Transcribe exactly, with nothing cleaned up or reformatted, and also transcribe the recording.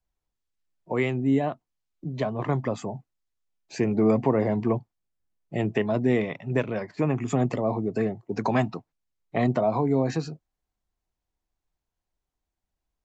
Hoy en día ya nos reemplazó, sin duda, por ejemplo, en temas de, de redacción, incluso en el trabajo, yo te, yo te comento. En el trabajo yo a veces